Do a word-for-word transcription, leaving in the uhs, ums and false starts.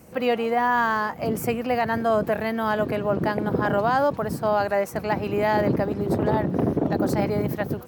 Prioridad el seguirle ganando terreno a lo que el volcán nos ha robado, por eso agradecer la agilidad del Cabildo Insular, la Consejería de Infraestructura